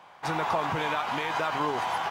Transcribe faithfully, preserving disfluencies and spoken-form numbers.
in the company that made that roof.